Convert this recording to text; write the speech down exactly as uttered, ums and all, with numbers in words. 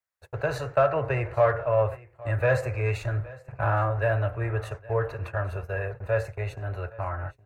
But this is, that'll be part of the investigation uh, then that we would support in terms of the investigation into the coroner.